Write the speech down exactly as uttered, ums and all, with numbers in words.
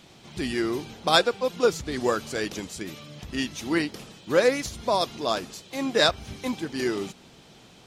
To you by the Publicity Works Agency. Each week, Ray spotlights in-depth interviews